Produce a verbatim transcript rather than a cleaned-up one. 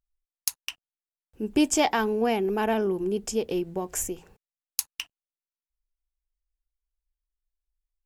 Mpiche ang'wen maralum nitie ei boksi.